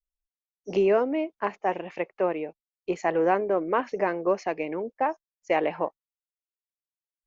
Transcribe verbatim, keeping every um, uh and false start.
guióme hasta el refectorio, y saludando más gangosa que nunca, se alejó.